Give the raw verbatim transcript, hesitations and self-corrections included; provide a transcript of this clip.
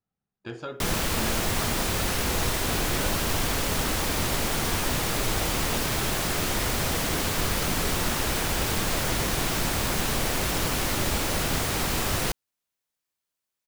Deshalb